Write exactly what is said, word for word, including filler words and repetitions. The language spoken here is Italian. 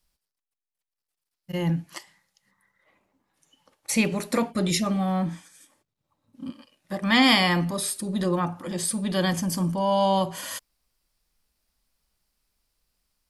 Sì. Sì, purtroppo diciamo, mh, per me è un po' stupido come appro- cioè stupido nel senso un po'.